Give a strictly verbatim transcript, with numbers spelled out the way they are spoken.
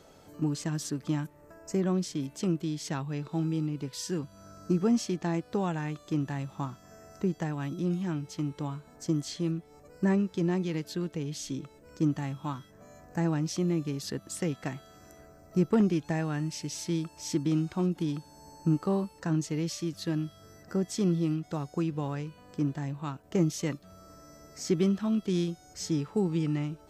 谋杀事件，这拢是政治社会方面的历史。日本时代带来近代化，对台湾影响真大真深。咱今仔日的主题是近代化，台湾新的艺术世界。日本伫台湾实施殖民统治，不过同一个时阵，佫进行大规模的近代化建设。殖民统治是负面的，